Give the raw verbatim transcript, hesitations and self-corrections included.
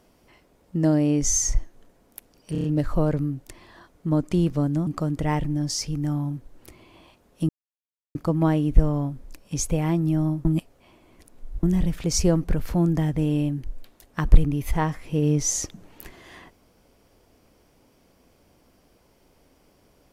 no es el mejor motivo, ¿no? Encontrarnos, sino en cómo ha ido este año, una reflexión profunda de aprendizajes,